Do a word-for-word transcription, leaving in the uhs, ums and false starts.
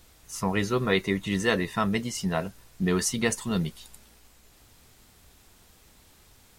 Son rhizome a été utilisé à des fins médicinales, mais aussi gastronomiques.